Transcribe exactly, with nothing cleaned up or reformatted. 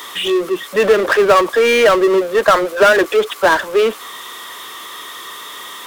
j'ai décidé de me présenter en deux mille dix-huit en me disant le pire qui peut arriver,